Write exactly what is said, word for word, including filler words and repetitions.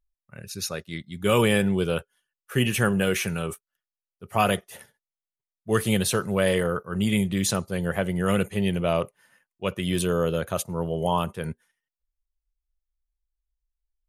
right? It's just like you you go in with a predetermined notion of the product working in a certain way, or or needing to do something, or having your own opinion about what the user or the customer will want. And